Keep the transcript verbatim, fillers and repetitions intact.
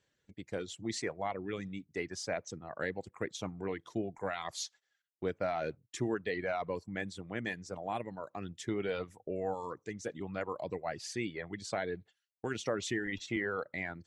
because we see a lot of really neat data sets and are able to create some really cool graphs with uh, tour data, both men's and women's, and a lot of them are unintuitive or things that you'll never otherwise see. And we decided we're going to start a series here and